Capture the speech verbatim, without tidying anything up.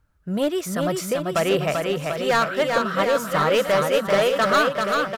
मेरी समझ से परे है कि आखिर तुम्हारे सारे पैसे गए कहाँ?